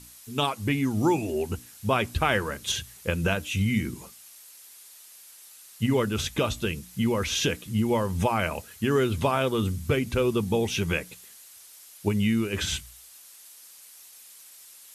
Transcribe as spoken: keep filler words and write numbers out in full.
not be ruled by tyrants, and that's you. You are disgusting. You are sick. You are vile. You're as vile as Beto the Bolshevik when you ex-